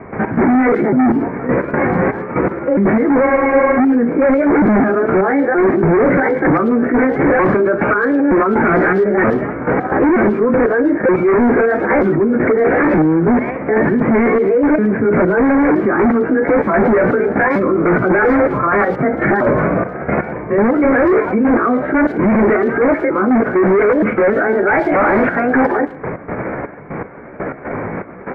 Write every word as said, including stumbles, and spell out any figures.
stellt eine weitere Einschränkung an.